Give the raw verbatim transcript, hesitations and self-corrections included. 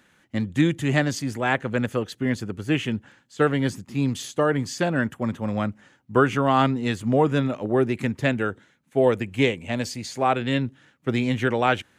And due to Hennessy's lack of N F L experience at the position, serving as the team's starting center in twenty twenty-one, Bergeron is more than a worthy contender for the gig. Hennessy slotted in for the injured Elijah